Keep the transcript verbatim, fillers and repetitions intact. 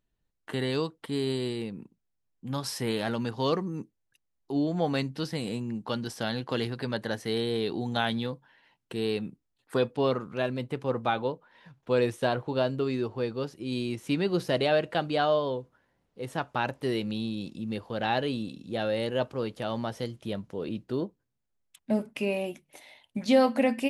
Creo que, no sé, a lo mejor mm, hubo momentos en, en cuando estaba en el colegio que me atrasé un año, que fue por realmente por vago, por estar jugando videojuegos y sí me gustaría haber cambiado esa parte de mí y mejorar y, y haber aprovechado más el tiempo. ¿Y tú? Ok, yo creo que